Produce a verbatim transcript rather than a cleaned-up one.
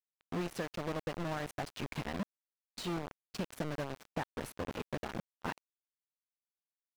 research a little bit more as best you can to take some of those, that risk away for them.